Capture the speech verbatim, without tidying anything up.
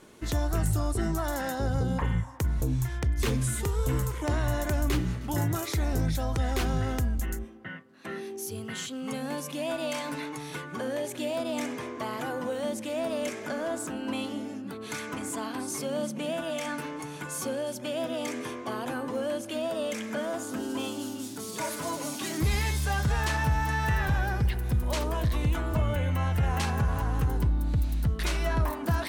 Жағы созылар, тек сұрарым болмашы жалған. Сен үшін өзгерем, өзгерем, бәрі өзгерек өзімен. Мен саған сөз берем, сөз берем, бәрі өзгерек өзімен. Дос болғым келмек саған, олай қиын ғой маған. Қиялымда